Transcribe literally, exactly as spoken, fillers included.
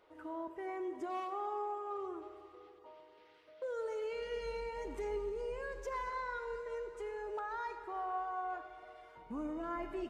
ขอเป็นดอกLead the new down into my core where I be